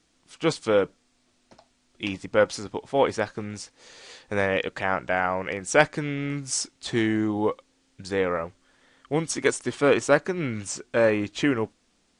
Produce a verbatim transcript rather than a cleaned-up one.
just for easy purposes, I put forty seconds, and then it'll count down in seconds to zero. Once it gets to thirty seconds, a tune will